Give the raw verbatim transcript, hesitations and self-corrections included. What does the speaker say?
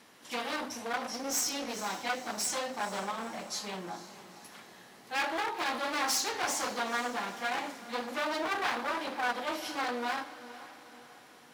qui aurait le pouvoir d'initier des enquêtes comme celles qu'on demande actuellement. Rappelons qu'en donnant suite à cette demande d'enquête, le gouvernement Marois répondrait finalement